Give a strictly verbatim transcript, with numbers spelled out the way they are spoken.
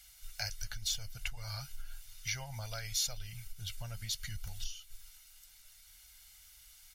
At the Conservatoire, Jean Marais Sully was one of his pupils.